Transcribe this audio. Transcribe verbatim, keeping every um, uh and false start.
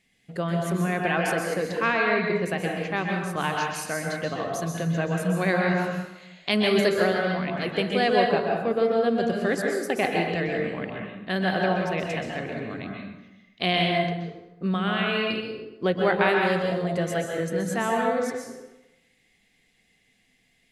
going somewhere, but I was like so tired because I had been traveling slash starting to develop symptoms I wasn't aware of. And it was like early in the morning. Like thankfully I woke up before both of them, but the first one was like at eight thirty in the morning. And the other one was like at ten thirty in the morning. And my, like where I live only does like business hours.